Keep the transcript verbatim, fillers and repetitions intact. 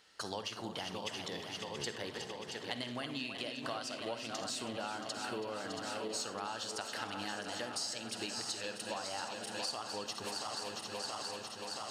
ecological damage we do to people. And then when you get guys like Washington Sundar and Thakur and Siraj and stuff coming out, and they don't seem to be perturbed by our psychological